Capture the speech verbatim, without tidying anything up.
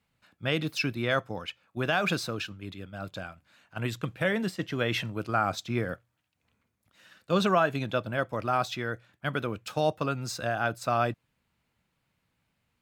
made it through the airport without a social media meltdown. And he's comparing the situation with last year. Those arriving in Dublin Airport last year, remember there were tarpaulins uh, outside.